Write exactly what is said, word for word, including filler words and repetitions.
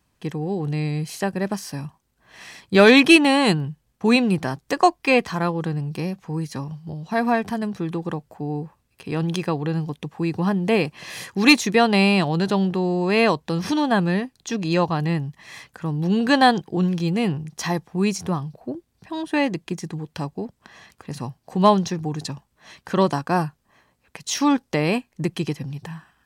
이야기로 오늘 시작을 해봤어요. 열기는 보입니다. 뜨겁게 달아오르는 게 보이죠. 뭐 활활 타는 불도 그렇고 이렇게 연기가 오르는 것도 보이고 한데 우리 주변에 어느 정도의 어떤 훈훈함을 쭉 이어가는 그런 뭉근한 온기는 잘 보이지도 않고 평소에 느끼지도 못하고 그래서 고마운 줄 모르죠. 그러다가 이렇게 추울 때 느끼게 됩니다.